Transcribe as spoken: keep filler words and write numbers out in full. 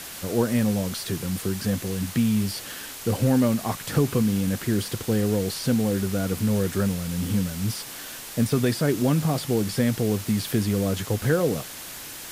or analogs to them. For example, in bees, the hormone octopamine appears to play a role similar to that of noradrenaline in humans. And so they cite one possible example of these physiological parallels.